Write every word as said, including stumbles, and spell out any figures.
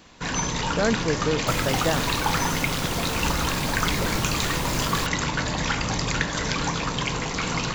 Turn circle upside down.